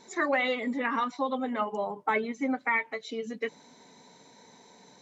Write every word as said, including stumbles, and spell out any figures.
her way into the household of a noble by using the fact that she is a dis-